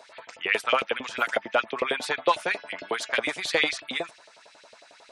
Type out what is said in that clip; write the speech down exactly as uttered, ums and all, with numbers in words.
Y a esta hora tenemos en la capital turolense doce, en Huesca dieciséis y en